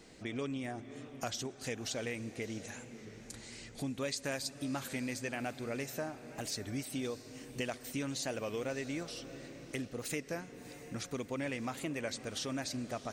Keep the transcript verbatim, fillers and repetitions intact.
Babilonia a su Jerusalén querida. Junto a estas imágenes de la naturaleza, al servicio de la acción salvadora de Dios, el profeta nos propone la imagen de las personas incapacitadas